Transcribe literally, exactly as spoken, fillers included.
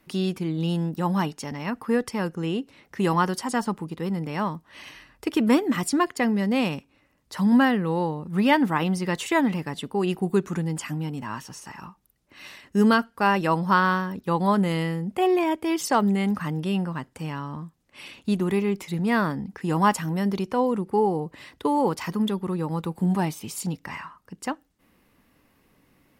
이 들린 영화 있잖아요. Coyote Ugly. 그 영화도 찾아서 보기도 했는데요. 특히 맨 마지막 장면에 정말로 리안 라임즈가 출연을 해가지고 이 곡을 부르는 장면이 나왔었어요. 음악과 영화, 영어는 뗄래야 뗄 수 없는 관계인 것 같아요. 이 노래를 들으면 그 영화 장면들이 떠오르고 또 자동적으로 영어도 공부할 수 있으니까요. 그렇죠?